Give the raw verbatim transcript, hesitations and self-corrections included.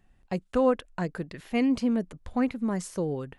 I thought I could defend him at the point of my sword.